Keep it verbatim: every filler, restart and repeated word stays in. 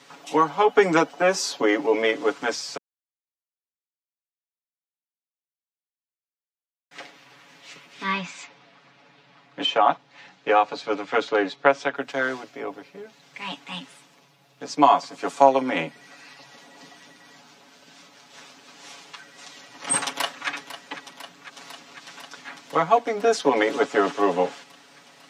We're hoping that this suite will meet with Miss... Nice. Miss Schott, the office for the First Lady's press secretary would be over here. Great, thanks. Miss Moss, if you'll follow me. We're hoping this will meet with your approval.